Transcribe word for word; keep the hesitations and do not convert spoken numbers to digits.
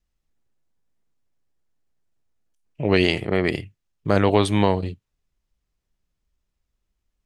Oui, oui, oui. Malheureusement, oui.